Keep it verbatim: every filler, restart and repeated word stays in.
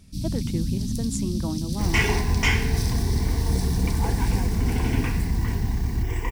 Hitherto he has been seen going alone.